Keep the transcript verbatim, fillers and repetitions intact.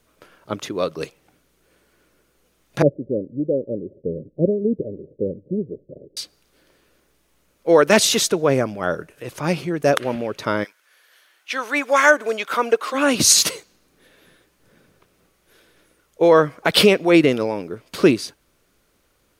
I'm too ugly. Pastor John, you don't understand. I don't need to understand. Jesus does. Or that's just the way I'm wired. If I hear that one more time, you're rewired when you come to Christ. Or I can't wait any longer. Please.